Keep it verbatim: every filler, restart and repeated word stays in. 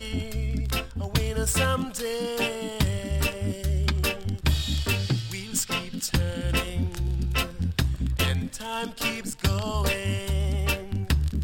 a winner someday. Wheels keep turning and time keeps going.